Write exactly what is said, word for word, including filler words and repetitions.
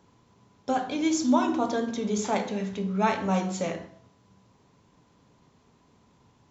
But it is more important to decide to have the right mindset.